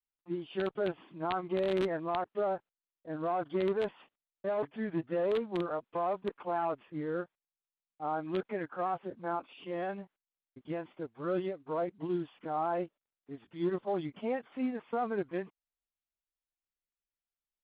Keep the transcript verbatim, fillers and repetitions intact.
the Sherpas Namgay and Lakpa and Rob Davis held through the day. We're above the clouds here. I'm looking across at Mount Shen against a brilliant bright blue sky. It's beautiful. You can't see the summit of Vincennes